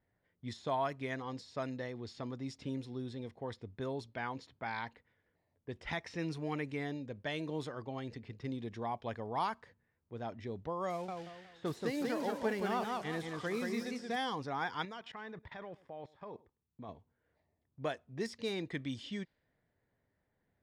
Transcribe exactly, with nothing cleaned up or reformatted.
You saw again on Sunday with some of these teams losing. Of course, the Bills bounced back. The Texans won again. The Bengals are going to continue to drop like a rock without Joe Burrow. So, so things, things are opening, are opening up, up, and, and as crazy, crazy as it sounds, and I, I'm not trying to peddle false hope, Mo, but this game could be huge.